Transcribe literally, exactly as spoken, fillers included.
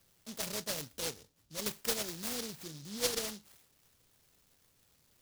bancarrota del todo. No les queda dinero y se hundieron.